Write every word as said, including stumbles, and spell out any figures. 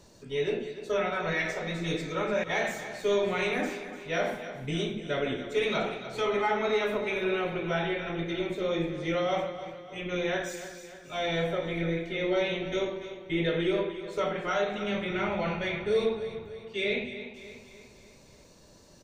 புரியுது? சோ அதனால நம்ம x அப்படியே வெச்சுக்கிறோம். அந்த x so minus f dw சரிங்களா? சோ அப்படி பாக்கும்போது f அப்படிங்கிறது நமக்கு வேல்யூ நமக்கு தெரியும். So zero into x f அப்படிங்கிறது ky into dw. சோ அப்படி பாத்தீங்க அப்படினா one by two k